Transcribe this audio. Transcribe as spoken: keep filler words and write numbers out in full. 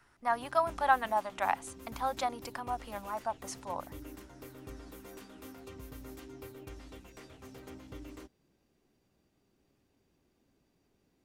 Now you go and put on another dress, and tell Jenny to come up here and wipe up this floor.